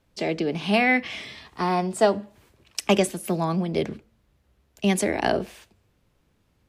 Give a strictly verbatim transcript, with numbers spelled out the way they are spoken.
started doing hair. And so I guess that's the long-winded answer of